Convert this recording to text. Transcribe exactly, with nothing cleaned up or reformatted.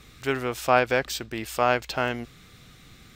Derivative of five x would be five times